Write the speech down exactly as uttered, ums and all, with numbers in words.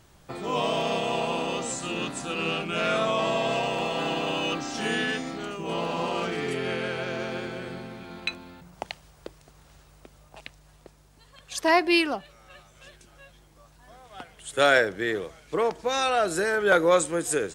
Šta je bilo? Šta je bilo? Propala zemlja, gospođice.